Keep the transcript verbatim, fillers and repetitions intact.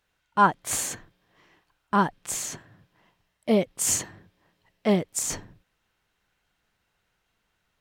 uts, uts, its, its.